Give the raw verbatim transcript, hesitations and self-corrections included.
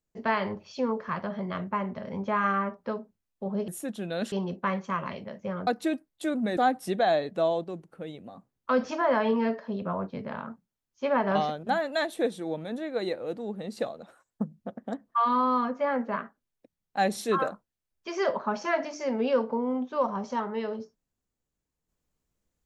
办信用卡都很难办的，人家都不会一次只能给你办下来的这样啊，就就每刷几百刀都不可以吗？哦，几百刀应该可以吧？我觉得几百刀是啊，那那确实，我们这个也额度很小的。哦，这样子啊。哎，是的。就是好像就是没有工作，好像没有